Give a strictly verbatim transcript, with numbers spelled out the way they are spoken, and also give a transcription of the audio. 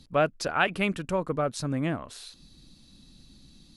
But I came to talk about something else.